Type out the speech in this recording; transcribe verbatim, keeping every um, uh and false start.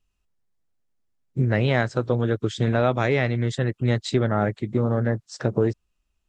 नहीं, ऐसा तो मुझे कुछ नहीं लगा भाई। एनिमेशन इतनी अच्छी बना रखी थी उन्होंने, इसका कोई